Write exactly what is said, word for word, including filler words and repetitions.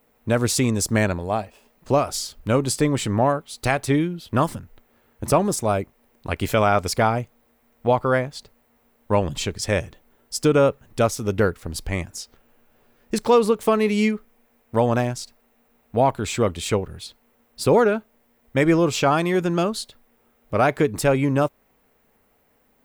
Never seen this man in my life. Plus, no distinguishing marks, tattoos, nothing. It's almost like, like he fell out of the sky, Walker asked. Roland shook his head, stood up, and dusted the dirt from his pants. His clothes look funny to you? Roland asked. Walker shrugged his shoulders. Sorta. Maybe a little shinier than most. But I couldn't tell you nothing.